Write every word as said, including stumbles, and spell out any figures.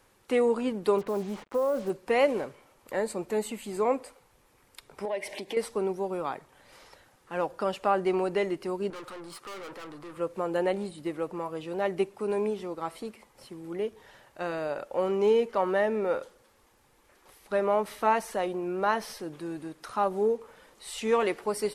théories dont on dispose peinent, hein, sont insuffisantes pour expliquer ce renouveau rural. Alors, quand je parle des modèles, des théories dont on dispose en termes de développement, d'analyse du développement régional, d'économie géographique, si vous voulez, euh, on est quand même vraiment face à une masse de, de travaux sur les processus